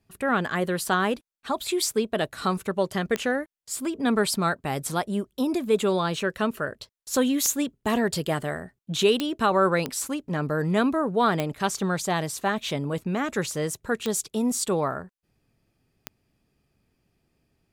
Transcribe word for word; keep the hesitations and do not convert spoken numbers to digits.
on either side helps you sleep at a comfortable temperature. Sleep Number smart beds let you individualize your comfort, so you sleep better together. J D Power ranks Sleep Number number one in customer satisfaction with mattresses purchased in-store.